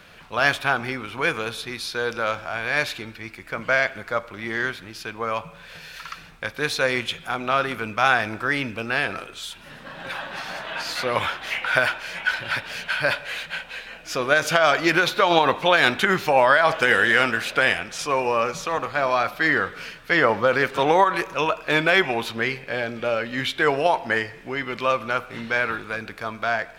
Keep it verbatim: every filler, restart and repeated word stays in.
Last time he was with us, he said, uh, I asked him if he could come back in a couple of years, and he said, well, at this age, I'm not even buying green bananas. so, so that's how, you just don't want to plan too far out there, you understand. So uh, sort of how I fear, feel. But if the Lord enables me and uh, you still want me, we would love nothing better than to come back